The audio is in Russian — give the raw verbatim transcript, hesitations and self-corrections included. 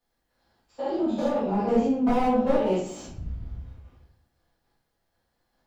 салют джой магазин бауэрс